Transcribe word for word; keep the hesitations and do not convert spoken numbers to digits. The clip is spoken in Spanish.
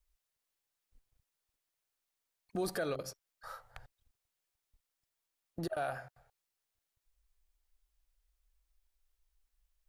Búscalos. Ya.